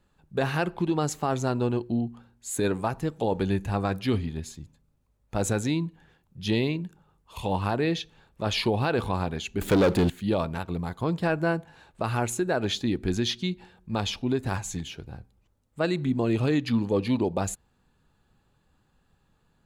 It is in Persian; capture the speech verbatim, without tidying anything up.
به هر کدوم از فرزندان او ثروت قابل توجهی رسید. پس از این جین، خواهرش و شوهر خواهرش به فیلادلفیا نقل مکان کردند و هر سه در رشته پزشکی مشغول تحصیل شدند. ولی بیماری‌های جور و جور و بس